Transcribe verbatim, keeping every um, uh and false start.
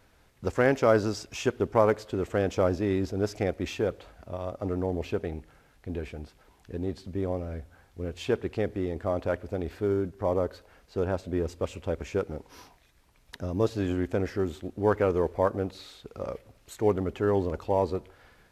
The franchises ship the products to the franchisees, and this can't be shipped uh, under normal shipping conditions. It needs to be on a, when it's shipped, it can't be in contact with any food products, so it has to be a special type of shipment. Uh, most of these refinishers work out of their apartments, uh, store their materials in a closet,